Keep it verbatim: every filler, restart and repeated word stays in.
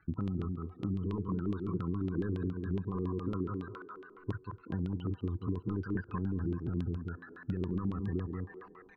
porque hay muchos autores que están analizando de alguna manera